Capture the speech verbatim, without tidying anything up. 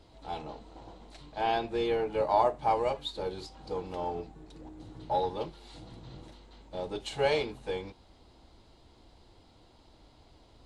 I don't know. And there, there are power-ups, I just don't know all of them. Uh, the train thing,